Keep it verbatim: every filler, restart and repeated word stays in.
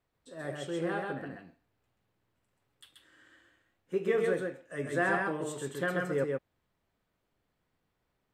actually happening. He gives examples to Timothy